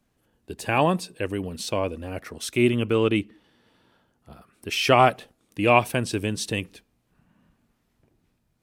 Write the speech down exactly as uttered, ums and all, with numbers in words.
The talent, everyone saw the natural skating ability, uh, the shot, the offensive instinct.